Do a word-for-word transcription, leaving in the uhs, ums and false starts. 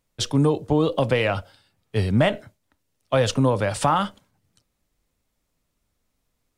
Jeg skulle nå både at være øh, mand, og jeg skulle nå at være far.